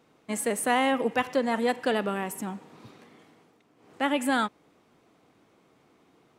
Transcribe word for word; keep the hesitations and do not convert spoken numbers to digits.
nécessaires au partenariat de collaboration. Par exemple,